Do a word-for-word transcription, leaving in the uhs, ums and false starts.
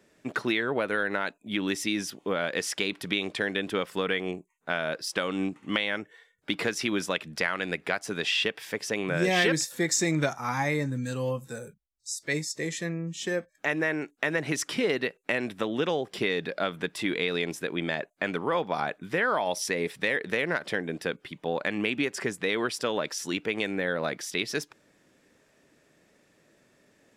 clear whether or not Ulysses uh, escaped being turned into a floating uh, stone man because he was like down in the guts of the ship fixing the yeah, ship. He was fixing the eye in the middle of the space station ship. And then and then his kid and the little kid of the two aliens that we met and the robot, they're all safe. They're they're not turned into people. And maybe it's because they were still like sleeping in their like stasis.